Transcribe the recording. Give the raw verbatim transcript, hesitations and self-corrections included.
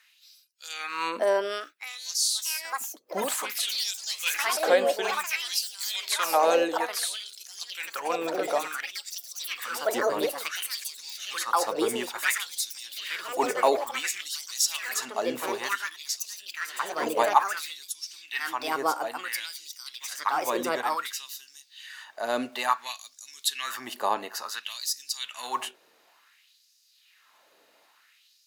Ähm, ähm was, was gut funktioniert, aber es ist kein Film emotional jetzt down gegangen. Das hat ja gar nicht das hat bei mir perfekt funktioniert. Und auch wesentlich besser als in allen vorherigen. Wobei ab den fand ich jetzt einen langweiliger Pixar-Filme. Ähm, der war emotional für mich gar nichts. Also da ist Inside Out